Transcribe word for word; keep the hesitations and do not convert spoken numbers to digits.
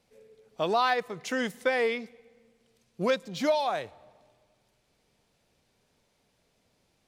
A life of true faith with joy.